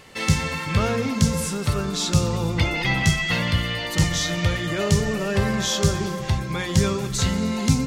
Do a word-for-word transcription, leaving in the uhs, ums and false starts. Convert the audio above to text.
每一次分手总是没有泪水，没有尽